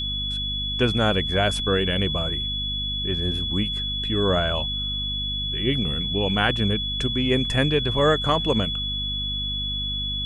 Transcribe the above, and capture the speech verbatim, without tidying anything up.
does not exasperate anybody. It is weak, puerile. The ignorant will imagine it to be intended for a compliment.